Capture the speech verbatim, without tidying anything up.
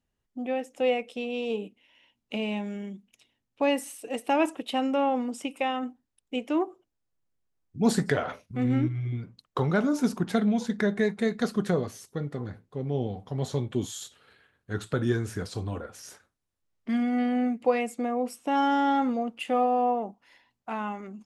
Yo estoy aquí, em, pues estaba escuchando música. ¿Y tú? Música. Ujú. Mm, con ganas de escuchar música, ¿qué, qué, qué escuchabas? Cuéntame, ¿cómo, cómo son tus experiencias sonoras? Mm, pues me gusta mucho.